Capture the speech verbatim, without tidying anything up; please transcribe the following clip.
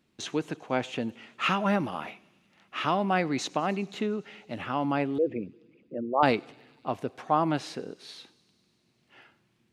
with the question, how am I? How am I responding to and how am I living in light of the promises